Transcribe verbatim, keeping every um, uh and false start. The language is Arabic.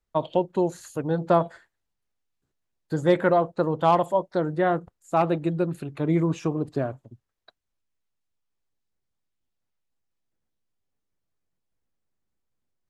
هتحطه في ان انت تذاكر اكتر وتعرف اكتر، دي هتساعدك جدا في الكارير والشغل بتاعك.